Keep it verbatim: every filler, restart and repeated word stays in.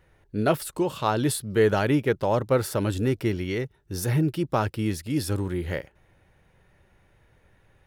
نفس کو خالص بیداری کے طور پر سمجھنے کے لیے ذہن کی پاکیزگی ضروری ہے۔